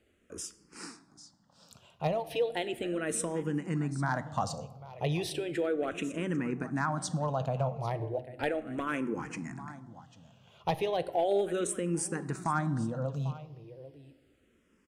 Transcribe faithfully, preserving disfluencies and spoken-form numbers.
I don't feel anything when I solve an enigmatic puzzle. I used to enjoy watching anime, but now it's more like I don't mind I don't mind watching anime. I feel like all of those things that define me early